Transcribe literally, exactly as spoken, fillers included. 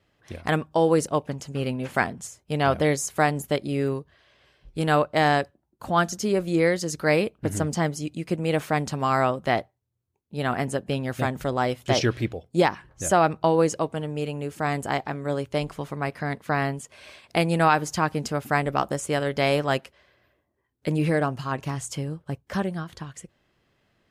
Yeah. And I'm always open to meeting new friends. You know, yeah. there's friends that you, you know, uh, quantity of years is great, but mm-hmm. sometimes you, you could meet a friend tomorrow that, you know, ends up being your friend yeah. for life. Just that, your people. Yeah. yeah. So I'm always open to meeting new friends. I, I'm really thankful for my current friends. And, you know, I was talking to a friend about this the other day, like, and you hear it on podcasts too, like cutting off toxic.